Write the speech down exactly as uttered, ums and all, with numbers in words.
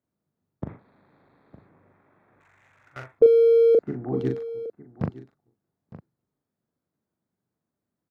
И будет, и будет.